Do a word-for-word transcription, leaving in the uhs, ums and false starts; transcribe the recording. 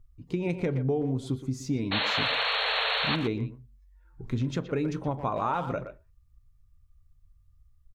E quem é que é bom o suficiente? Ninguém. O que a gente aprende com a palavra